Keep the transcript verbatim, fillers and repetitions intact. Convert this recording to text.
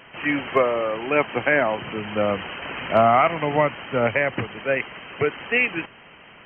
you've uh, left the house, and uh, uh, I don't know what uh, happened today, but needless